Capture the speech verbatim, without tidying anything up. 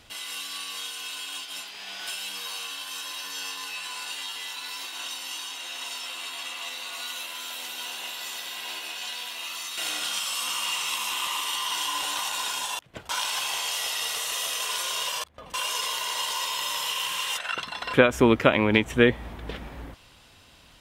That's all the cutting we need to do.